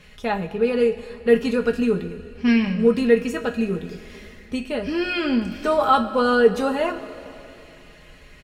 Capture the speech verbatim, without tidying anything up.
क्या है कि भैया लड़की जो पतली हो रही है, मोटी लड़की से पतली हो रही है, ठीक है। तो अब जो है